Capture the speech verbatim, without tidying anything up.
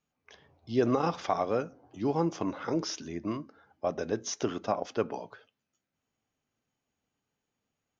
Ihr Nachfahre Johann von Hanxleden war der letzte Ritter auf der Burg.